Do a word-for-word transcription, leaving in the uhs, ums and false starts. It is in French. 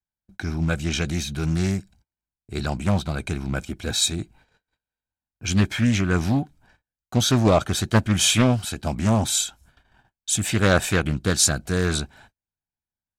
que vous m'aviez jadis donné et l'ambiance dans laquelle vous m'aviez placé, je n'ai pu, je l'avoue, concevoir que cette impulsion, cette ambiance, suffirait à faire d'une telle synthèse